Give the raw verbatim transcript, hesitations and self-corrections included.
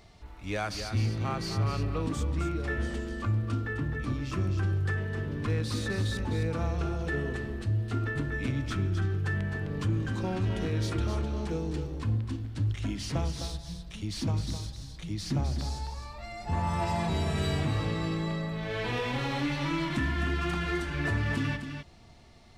Y así pasan los días y yo desesperado y tú, tú contestando quizás, quizás, quizás.